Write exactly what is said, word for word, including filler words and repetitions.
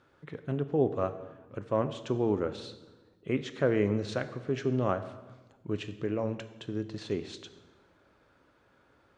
and the pauper advanced toward us, each carrying the sacrificial knife which had belonged to the deceased.